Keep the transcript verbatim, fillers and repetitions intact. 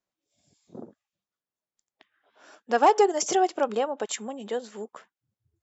давай диагностировать проблему почему не идет звук